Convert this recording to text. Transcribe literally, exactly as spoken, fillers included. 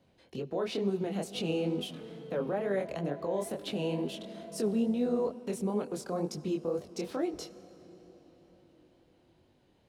The abortion movement has changed, their rhetoric and their goals have changed, so we knew this moment was going to be both different